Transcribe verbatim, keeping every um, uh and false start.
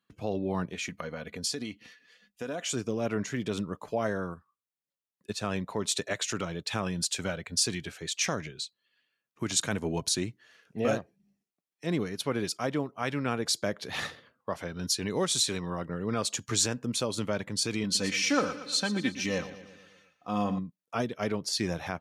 papal warrant issued by Vatican City, that actually the Lateran Treaty doesn't require Italian courts to extradite Italians to Vatican City to face charges, which is kind of a whoopsie. Yeah. But anyway, it's what it is. I don't, I do not expect Raphael Mancini or Cecilia Maragna or anyone else to present themselves in Vatican City and say, sure, send me to jail. Um, I, I don't see that happening.